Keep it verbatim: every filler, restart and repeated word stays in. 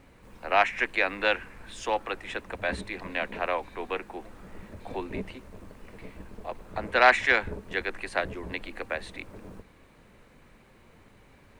राष्ट्र के अंदर सौ प्रतिशत कैपेसिटी हमने अठारह अक्टूबर को खोल दी थी। अब अंतर्राष्ट्रीय जगत के साथ जुड़ने की कैपेसिटी